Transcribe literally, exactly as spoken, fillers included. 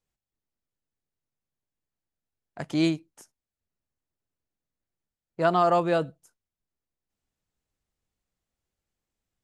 اكيد. يا نهار ابيض.